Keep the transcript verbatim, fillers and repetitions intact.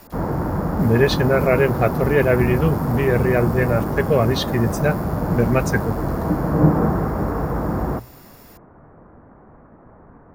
Bere senarraren jatorria erabili du bi herrialdeen arteko adiskidetzea bermatzeko.